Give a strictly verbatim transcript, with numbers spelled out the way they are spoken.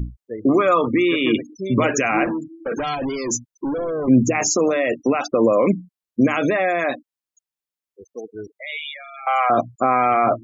will be Badan. Badan is lone, desolate, left alone. Naveh, a uh, uh,